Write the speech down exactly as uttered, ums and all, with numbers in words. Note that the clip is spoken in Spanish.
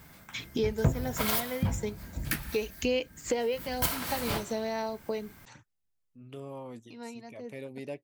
Y entonces la señora le dice que es que se había quedado sin pan y no se había dado cuenta. No, Jessica, Imagínate. pero mira